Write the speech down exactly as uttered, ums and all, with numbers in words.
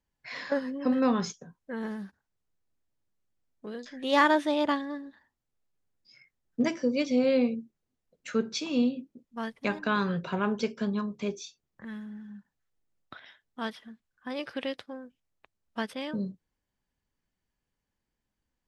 현명하시다. 아. 뭐 "네 알아서 해라." 근데 그게 제일 좋지. 맞아. 약간 바람직한 형태지. 아. 맞아. 아니 그래도 맞아요. 응.